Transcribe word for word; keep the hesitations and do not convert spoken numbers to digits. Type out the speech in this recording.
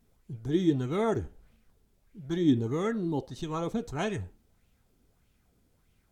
Brynevøl. Brynevølen måtte ikke være for tverr.